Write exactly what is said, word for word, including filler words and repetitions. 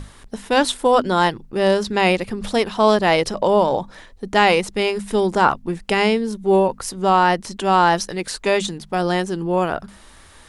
The first fortnight was made a complete holiday to all, the days being filled up with games, walks, rides, drives and excursions by land and water.